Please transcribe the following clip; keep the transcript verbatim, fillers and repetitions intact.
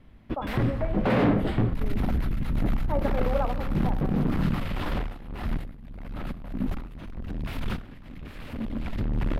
ก่อนหน้านี้ได้ยินใครจะไปรู้เราว่าเขาคิดแบบนั้น